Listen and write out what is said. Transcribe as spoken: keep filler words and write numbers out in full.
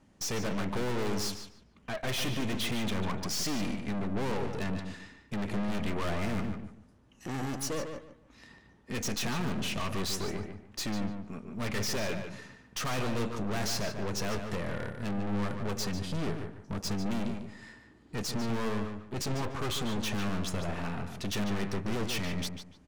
say that my goal is, I, I should be the change I want to see in the world and in the community where I am. And that's it. It's a challenge, obviously, to, like I said, try to look less at what's out there and more what's in here, what's in me. It's more, it's a more personal challenge that I have to generate the real change